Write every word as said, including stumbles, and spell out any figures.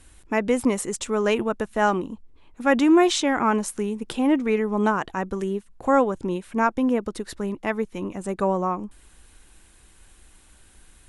My business is to relate what befell me. If I do my share honestly, the candid reader will not, I believe, quarrel with me for not being able to explain everything as I go along.